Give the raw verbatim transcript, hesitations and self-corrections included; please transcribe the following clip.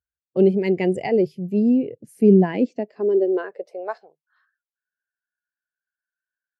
Und ich meine, ganz ehrlich, wie viel leichter kann man denn Marketing machen?